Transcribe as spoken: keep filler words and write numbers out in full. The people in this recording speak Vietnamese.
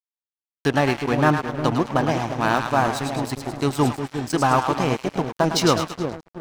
Từ nay đến cuối năm, tổng mức bán lẻ hàng hóa và doanh thu dịch vụ tiêu dùng dự báo có thể tiếp tục tăng trưởng.